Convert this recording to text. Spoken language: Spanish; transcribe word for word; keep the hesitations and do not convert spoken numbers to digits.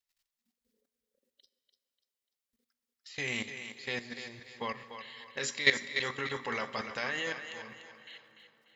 Sí, sí, sí, sí, por, es que yo creo que por la pantalla,